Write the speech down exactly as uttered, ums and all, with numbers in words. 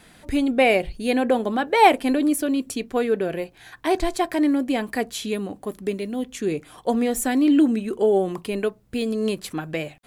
Piny ber, yien odongo maber kendo nyiso ni tipo yudore. Aeto achaka neno dhiang' ka chiemo, koth bende nochwe, omiyo sani lum om kendo piny ng'ich maber.